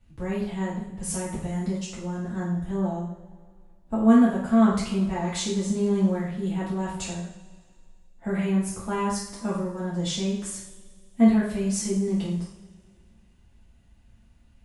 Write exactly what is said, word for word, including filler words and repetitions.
bright head beside the bandaged one on the pillow. But when the Vicomte came back, she was kneeling where he had left her, her hands clasped over one of the shakes, and her face significant.